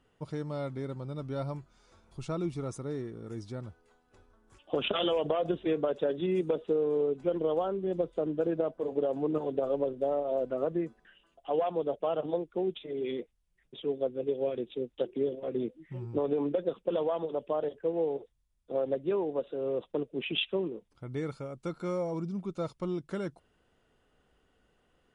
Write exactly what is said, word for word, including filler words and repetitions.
خیمه ډیره مننه. بیا هم خوشاله یو چې را سره رئیس جان خوشاله و بعد سه بچاجي بس جن روان دي بس اندرې دا پروګرامونه دغه بس دا دغه دي عوامو د لپاره مونږ کوو چې څو غزلي غواړي چې تکلیف غواړي نو موږ د خپل عوامو لپاره کوو لګیو بس خپل کوشش کوو. ډیر ښه. تک اوریدونکو ته خپل کله